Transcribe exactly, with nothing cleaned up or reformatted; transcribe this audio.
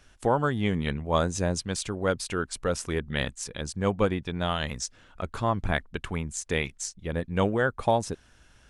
Former Union was, as Mister Webster expressly admits, as nobody denies, a compact between states, yet it nowhere calls it